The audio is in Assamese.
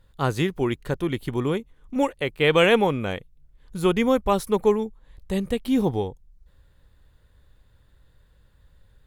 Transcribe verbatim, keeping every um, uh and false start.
আজিৰ পৰীক্ষাটো লিখিবলৈ মোৰ একেবাৰে মন নাই। যদি মই পাছ নকৰোঁ তেন্তে কি হ'ব?